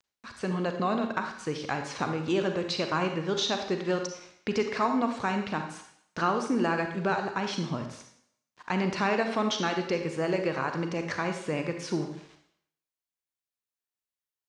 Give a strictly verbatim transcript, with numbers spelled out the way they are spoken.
achtzehnhundertneunundachtzig als familiäre Böttcherei bewirtschaftet wird, bietet kaum noch freien Platz. Draußen lagert überall Eichenholz. Einen Teil davon schneidet der Geselle gerade mit der Kreissäge zu.